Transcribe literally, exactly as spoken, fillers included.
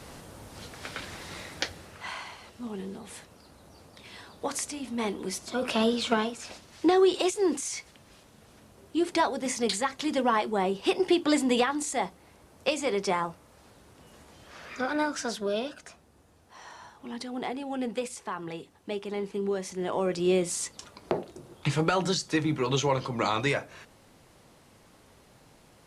Morning, love. What Steve meant was to... OK, he's right. No, he isn't. You've dealt with this in exactly the right way. Hitting people isn't the answer. Is it, Adele? Nothing else has worked. Well, I don't want anyone in this family making anything worse than it already is. If Imelda's divvy brothers want to come round here,